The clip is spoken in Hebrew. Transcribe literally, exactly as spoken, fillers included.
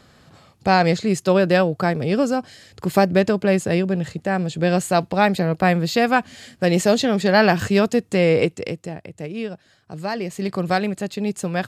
פעם, יש לי היסטוריה די ארוכה עם העיר הזו, תקופת בטר פלייס, העיר בנחיתה, משבר הסאב פריים של אלפיים ושבע, והניסיון של הממשלה להחיות את, את, את, את, את העיר, אבל הסיליקון ואלי מצד שני צומח